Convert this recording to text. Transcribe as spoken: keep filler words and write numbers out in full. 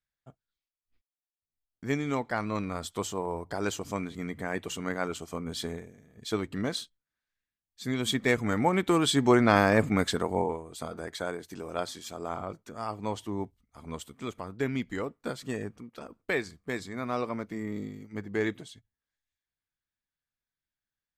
δεν είναι ο κανόνας τόσο καλές οθόνες γενικά ή τόσο μεγάλες οθόνες σε, σε δοκιμές. Συνήθως είτε έχουμε monitors ή μπορεί να έχουμε, ξέρω εγώ, σαράντα εξάρες τηλεοράσεις, αλλά αγνώστου, αγνώστου τέλος πάντων, δεν μη ποιότητας και παίζει, παίζει, είναι ανάλογα με, τη, με την περίπτωση.